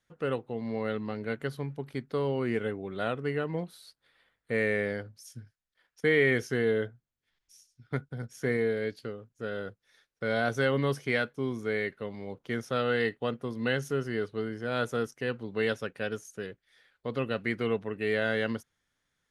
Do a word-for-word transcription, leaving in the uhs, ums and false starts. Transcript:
pero como el mangaka es un poquito irregular, digamos, eh, sí, sí, sí, sí, de hecho, se, se hace unos hiatus de como quién sabe cuántos meses y después dice, ah, ¿sabes qué? Pues voy a sacar este otro capítulo porque ya, ya me